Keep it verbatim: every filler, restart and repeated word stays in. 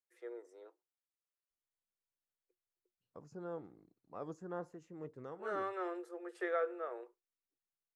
filmezinho. Mas você não, mas você não assiste muito, não, mano? Não, não, não sou muito chegado, não.